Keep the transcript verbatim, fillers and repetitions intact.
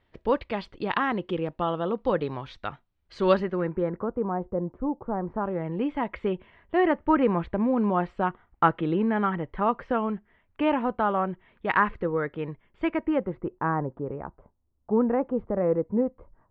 podcast- ja äänikirjapalvelu Podimosta. Suosituimpien kotimaisten True Crime-sarjojen lisäksi löydät Podimosta muun muassa Aki Linnanahde Talk Zone, Kerhotalon ja Afterworkin sekä tietysti äänikirjat. Kun rekisteröidyt nyt,